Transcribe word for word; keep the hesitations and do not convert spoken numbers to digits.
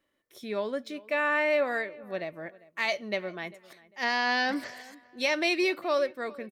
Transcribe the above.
archaeology guy or whatever. I never mind. Um, yeah, maybe you call it broken